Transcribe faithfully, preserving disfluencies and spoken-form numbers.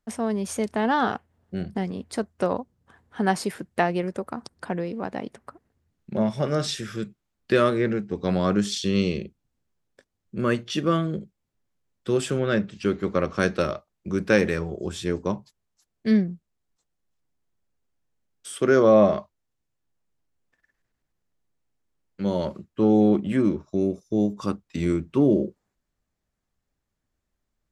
そうにしてたら、うん。何ちょっと話振ってあげるとか、軽い話題とか。まあ話振ってあげるとかもあるし、まあ一番どうしようもないって状況から変えた具体例を教えようか。うん。それは、まあどういう方法かっていうと、